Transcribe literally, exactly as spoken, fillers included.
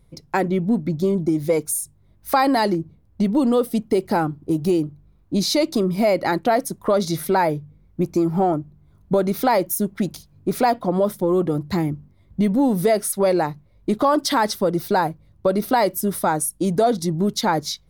and the bull begin dey vex. Finally, the bull no fit take am again. E shake him head and try to crush the fly with him horn, but the fly too quick. E fly comot for road on time. The bull vex wella. E come charge for the fly, but the fly too fast. E dodge the bull charge